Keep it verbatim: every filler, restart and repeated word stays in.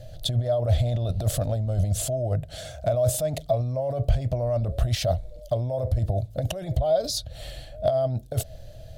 to be able to handle it differently moving forward. And I think a lot of people are under pressure, a lot of people, including players. Um, if